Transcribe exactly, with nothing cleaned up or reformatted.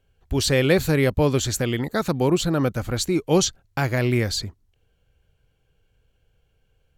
που σε ελεύθερη απόδοση στα ελληνικά θα μπορούσε να μεταφραστεί ως αγαλίαση.